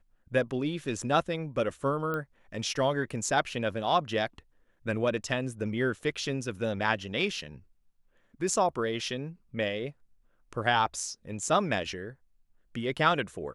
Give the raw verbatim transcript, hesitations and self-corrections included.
that belief is nothing but a firmer and stronger conception of an object than what attends the mere fictions of the imagination, this operation may, perhaps in some measure, be accounted for.